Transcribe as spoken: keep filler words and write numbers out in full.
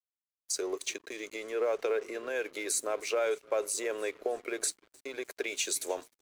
Целых четыре генератора энергии снабжают подземный комплекс электричеством.